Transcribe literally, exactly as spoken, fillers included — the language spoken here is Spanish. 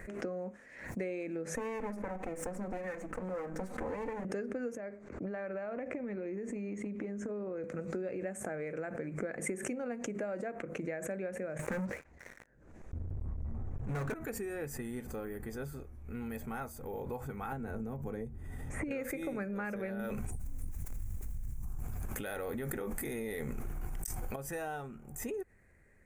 de los héroes, pero que estos no tienen así como tantos poderes. Entonces pues o sea, la verdad ahora que me lo dices sí, sí pienso de pronto ir hasta ver la película, si es que no la han quitado ya, porque ya salió hace bastante. No, creo que sí debe seguir todavía, quizás un mes más o dos semanas, ¿no? Por ahí. Sí, pero es que sí, como es Marvel. O sea, claro, yo creo que, o sea, sí,